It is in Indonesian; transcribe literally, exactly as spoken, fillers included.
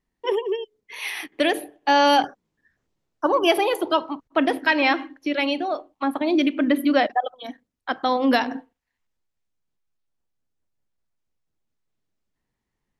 Terus eh, kamu biasanya suka pedes kan ya? Cireng itu masaknya jadi pedes juga dalamnya atau enggak?